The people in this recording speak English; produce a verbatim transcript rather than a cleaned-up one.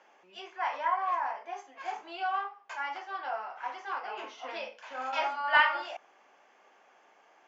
It's like ya lah, that's that's me lor. I just wanna I just wanna okay, as bloody